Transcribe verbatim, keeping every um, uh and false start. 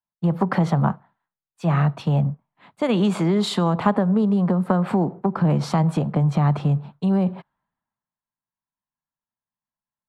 也不可什么加添。这里意思是说，他的命令跟吩咐不可以删减跟加添，因为